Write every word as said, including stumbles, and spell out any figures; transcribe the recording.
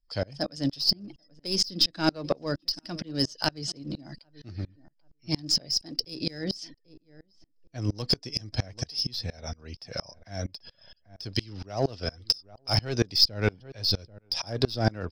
Okay. So that was interesting. It was based in Chicago, but worked, the company was obviously in New York. Mm-hmm. And so I spent eight years. Eight years. And look at the impact that he's had on retail. And to be relevant, I heard that he started as a tie designer